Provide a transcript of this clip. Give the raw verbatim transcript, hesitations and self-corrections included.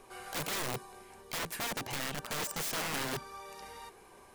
Again, and threw the pad across the salon.